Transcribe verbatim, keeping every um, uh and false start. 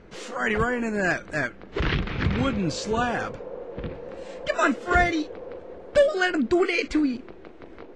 Freddy, right into that, that wooden slab. Come on, Freddy! Don't let him do that to you!